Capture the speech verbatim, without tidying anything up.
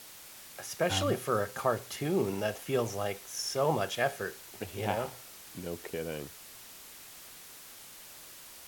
Especially um, for a cartoon, that feels like so much effort, you yeah, know? No kidding.